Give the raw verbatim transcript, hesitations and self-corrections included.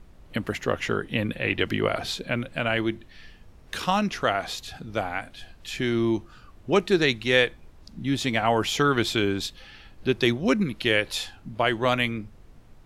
infrastructure in A W S. And, and I would contrast that to what do they get using our services that they wouldn't get by running